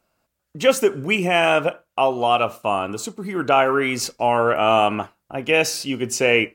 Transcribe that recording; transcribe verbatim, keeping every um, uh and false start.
just that we have a lot of fun. The Superhero Diaries are, um, I guess you could say,